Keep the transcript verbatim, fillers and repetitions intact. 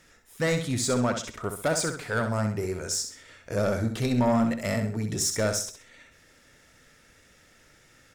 Thank you so much to Professor Caroline Davis, uh, who came on and we discussed